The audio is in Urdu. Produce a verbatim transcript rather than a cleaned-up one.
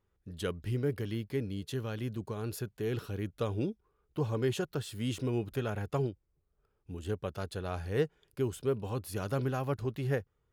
جب بھی میں گلی کے نیچے والی دکان سے تیل خریدتا ہوں تو ہمیشہ تشویش میں مبتلا رہتا ہوں۔ مجھے پتہ چلا ہے کہ اس میں بہت زیادہ ملاوٹ ہوتی ہے۔